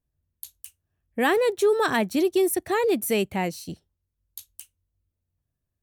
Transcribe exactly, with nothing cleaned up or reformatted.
Ranar Juma'a jirgin su Khalid zai tashi.